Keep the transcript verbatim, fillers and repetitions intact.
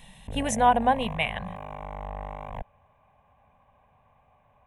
He was not a moneyed man.